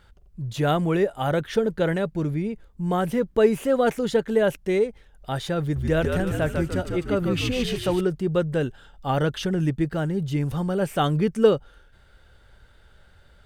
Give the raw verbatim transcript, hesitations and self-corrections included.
ज्यामुळे आरक्षण करण्यापूर्वी माझे पैसे वाचू शकले असते अशा विद्यार्थ्यांसाठीच्या एका विशेष सवलतीबद्दल आरक्षण लिपिकाने जेव्हा मला सांगितलं,